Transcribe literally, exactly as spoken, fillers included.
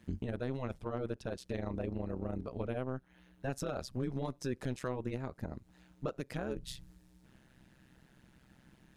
You know, they want to throw the touchdown, they want to run, but whatever. That's us. We want to control the outcome. But the coach,